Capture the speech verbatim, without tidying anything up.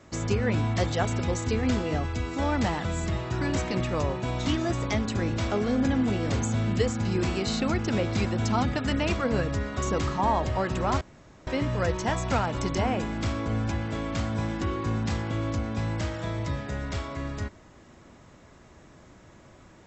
steering, adjustable steering wheel, floor mats, cruise control, keyless entry, aluminum wheels. This beauty is sure to make you the talk of the neighborhood. So call or drop in for a test drive today.